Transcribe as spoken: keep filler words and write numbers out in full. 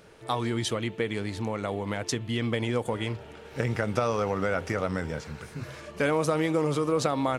Audiovisual y Periodismo en la U M H. Bienvenido, Joaquín. Encantado de volver a Tierra Media siempre. Tenemos también con nosotros a Manuel